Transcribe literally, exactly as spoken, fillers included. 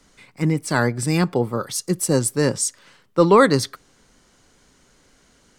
And it's our example verse. It says this, "The Lord is